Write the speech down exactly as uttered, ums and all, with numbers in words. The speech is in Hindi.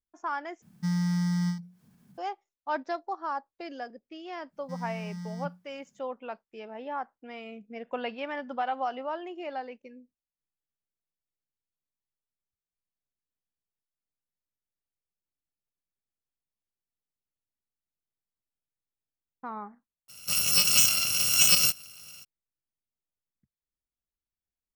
आसानी से। और जब वो हाथ पे लगती है तो भाई बहुत तेज चोट लगती है भाई हाथ में, मेरे को लगी है। मैंने दोबारा वॉलीबॉल नहीं खेला लेकिन। हाँ।